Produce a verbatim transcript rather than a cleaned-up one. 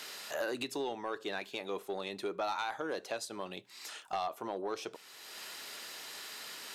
it gets a little murky, and I can't go fully into it. But I heard a testimony uh, from a worship